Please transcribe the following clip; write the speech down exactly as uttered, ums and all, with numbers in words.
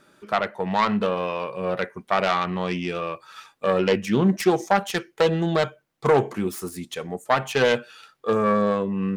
care comandă recrutarea noi legiuni, ci o face pe nume propriu, să zicem. O face